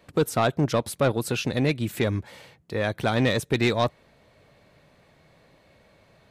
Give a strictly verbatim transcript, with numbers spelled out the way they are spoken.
bezahlten Jobs bei russischen Energiefirmen. Der kleine S P D-Ort